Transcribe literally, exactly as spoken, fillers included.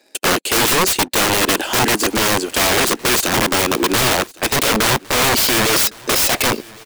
For occasions, he donated hundreds of millions of dollars, at least to everybody that we know of. I think at one point he was the second